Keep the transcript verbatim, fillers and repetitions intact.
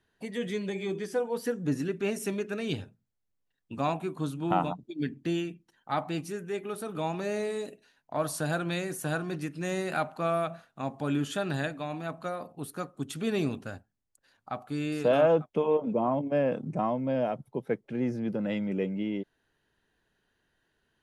की जो जिंदगी होती है सर वो सिर्फ बिजली पे ही सीमित नहीं है। गांव की खुशबू, हाँ गांव हाँ। की मिट्टी। आप एक चीज देख लो सर, गांव में और शहर में, शहर में जितने आपका पॉल्यूशन है, गांव में आपका उसका कुछ भी नहीं होता है। आपकी अ, शायद तो गांव में गांव में आपको फैक्ट्रीज भी तो नहीं मिलेंगी।